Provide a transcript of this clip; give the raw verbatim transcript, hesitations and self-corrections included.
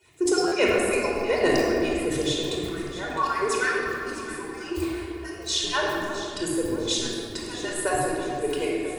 So to look at a single minute would be sufficient to bring your minds rapidly through the challenge to submission to the necessity of the case.